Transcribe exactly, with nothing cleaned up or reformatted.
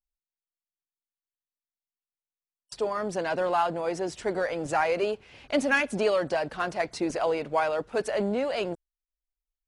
Storms and other loud noises trigger anxiety. In tonight's Deal or Dud, Contact two's Elliot Weiler puts a new anxiety